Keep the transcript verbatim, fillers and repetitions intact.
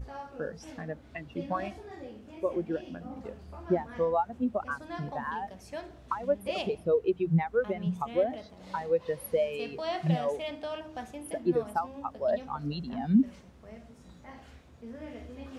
first kind of entry point, what would you recommend we do? Yeah, so a lot of people ask me that. I would say, okay, so if you've never been published, I would just say, you know, either self-publish on Medium,